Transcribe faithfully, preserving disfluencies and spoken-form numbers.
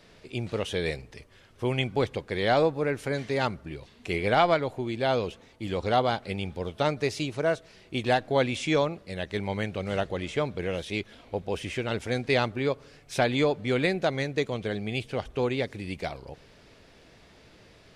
improcedente. Fue un impuesto creado por el Frente Amplio que grava a los jubilados y los grava en importantes cifras, y la coalición, en aquel momento no era coalición, pero era sí oposición al Frente Amplio, salió violentamente contra el ministro Astori a criticarlo.